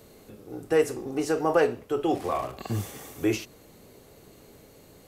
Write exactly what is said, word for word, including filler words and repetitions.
Teica, bija saka, man vajag to tūplānu. Mm. Bišķi.